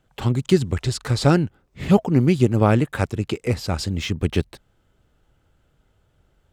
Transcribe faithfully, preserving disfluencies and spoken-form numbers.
تھۄنگہ كِس بٔٹھس كھسان ہیوٚک نہٕ مےٚ ینہٕ والہِ خطرٕ كہِ احساسہٕ نِشہِ بچِتھ ۔